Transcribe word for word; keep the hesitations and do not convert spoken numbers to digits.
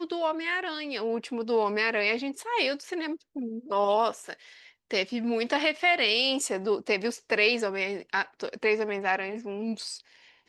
do Homem-Aranha, o último do Homem-Aranha, a gente saiu do cinema, tipo, nossa, teve muita referência, do, teve os três Homem, a- três Homens-Aranhas, uns.